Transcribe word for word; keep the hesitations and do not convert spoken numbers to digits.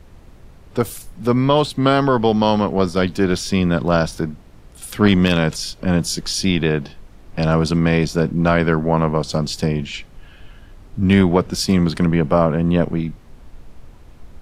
The f the most memorable moment was I did a scene that lasted three minutes and it succeeded, and I was amazed that neither one of us on stage knew what the scene was going to be about, and yet we